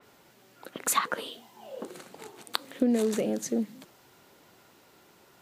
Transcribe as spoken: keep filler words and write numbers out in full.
Exactly. Who knows the answer?